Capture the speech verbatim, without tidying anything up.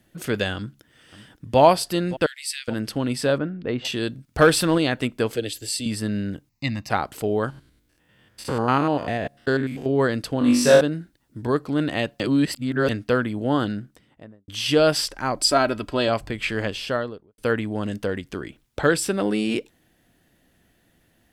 for them. Boston, thirty-seven and twenty-seven. They should, personally, I think they'll finish the season in the top four. Toronto at thirty-four and twenty-seven. Brooklyn at and thirty-one. And then just outside of the playoff picture has Charlotte with thirty-one and thirty-three. Personally,